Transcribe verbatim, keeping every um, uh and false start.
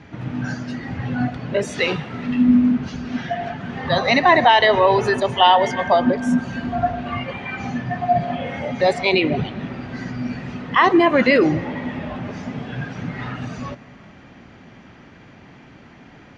Let's see. Does anybody buy their roses or flowers from Publix? Does anyone? I never do.